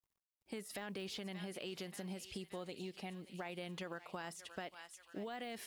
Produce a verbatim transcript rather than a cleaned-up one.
his foundation and his agents and his people that you can write in to request. But what if